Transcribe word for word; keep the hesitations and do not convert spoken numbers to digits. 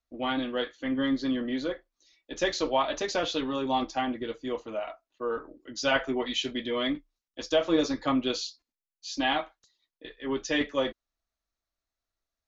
when and right fingerings in your music. It takes a while. It takes actually a really long time to get a feel for that, for exactly what you should be doing. It definitely doesn't come just snap. It, it would take like